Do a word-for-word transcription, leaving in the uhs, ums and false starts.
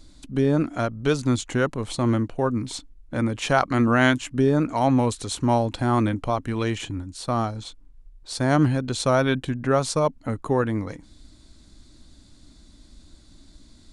being a business trip of some importance, and the Chapman Ranch being almost a small town in population and size, Sam had decided to dress up accordingly.